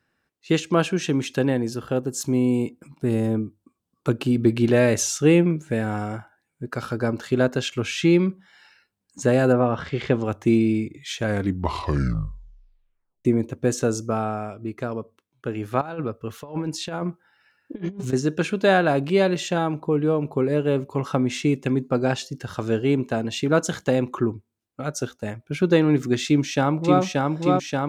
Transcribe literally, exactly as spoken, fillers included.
שיש משהו שמשתנה, אני זוכר את עצמי בגילי ה-עשרים, וככה גם תחילת ה-שלושים, זה היה הדבר הכי חברתי שהיה לי בחיים. הייתי מטפס אז בעיקר בריבל, בפרפורמנס שם, וזה פשוט היה להגיע לשם כל יום, כל ערב, כל חמישי, תמיד פגשתי את החברים, את האנשים, לא צריך לתאם כלום, לא צריך לתאם, פשוט היינו נפגשים שם כבר, שם כבר, שם